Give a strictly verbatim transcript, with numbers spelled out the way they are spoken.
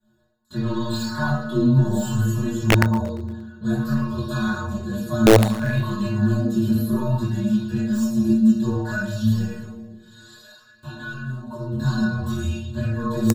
Lo scatto un po' sul fresuolo, ma è troppo tardi per fare lo spreco dei momenti che fronte degli pregasti che ti tocca leggero. Pagando contanti per poter